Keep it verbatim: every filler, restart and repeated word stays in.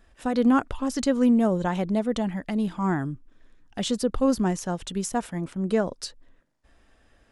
If I did not positively know that I had never done her any harm, I should suppose myself to be suffering from guilt.